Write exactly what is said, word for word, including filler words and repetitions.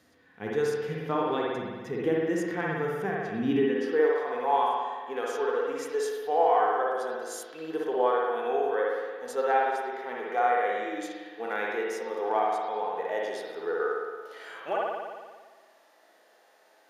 I just felt like to, to get this kind of effect, you needed a trail coming off, you know, sort of at least this far to represent the speed of the water going over it. And so that was the kind of guide I used when I did some of the rocks along the edges of the river. One